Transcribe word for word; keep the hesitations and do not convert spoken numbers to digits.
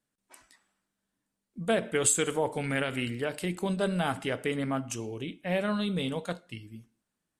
Beppe osservò con meraviglia che i condannati a pene maggiori erano i meno cattivi.